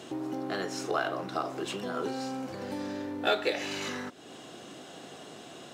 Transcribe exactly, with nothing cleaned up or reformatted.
And it's flat on top, as you notice. Okay.